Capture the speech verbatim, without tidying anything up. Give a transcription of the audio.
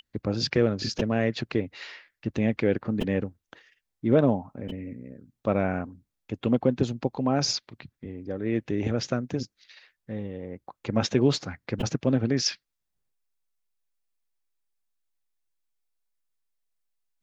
Lo que pasa es que, bueno, el sistema ha hecho que, que tenga que ver con dinero. Y bueno, eh, para que tú me cuentes un poco más, porque eh, ya hablé- te dije bastantes, eh, ¿qué más te gusta? ¿Qué más te pone feliz?